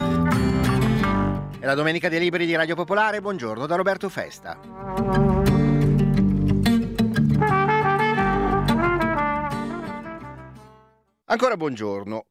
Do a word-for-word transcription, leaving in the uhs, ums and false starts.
È la domenica dei libri di Radio Popolare, buongiorno da Roberto Festa. Ancora buongiorno.